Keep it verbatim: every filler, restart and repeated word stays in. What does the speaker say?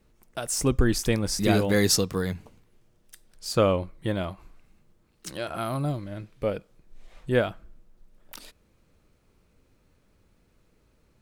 That's slippery stainless steel. Yeah, very slippery. So, you know, yeah, I don't know, man. But, yeah.